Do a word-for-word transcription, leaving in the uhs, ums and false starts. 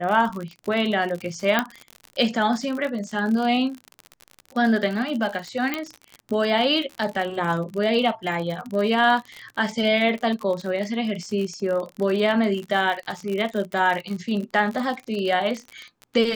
trabajo, escuela, lo que sea, estamos siempre pensando en cuando tenga mis vacaciones, voy a ir a tal lado, voy a ir a playa, voy a hacer tal cosa, voy a hacer ejercicio, voy a meditar, a salir a trotar, en fin, tantas actividades de